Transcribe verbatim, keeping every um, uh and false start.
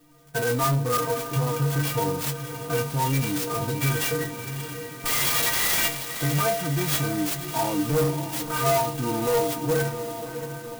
and a number of top officials and employees of the judiciary. In my tradition, although how to love work,